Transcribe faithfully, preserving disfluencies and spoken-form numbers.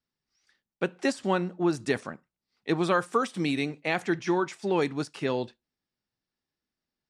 But this one was different. It was our first meeting after George Floyd was killed.